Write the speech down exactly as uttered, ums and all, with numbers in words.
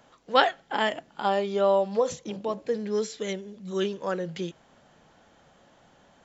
What are, are your most important rules when going on a date?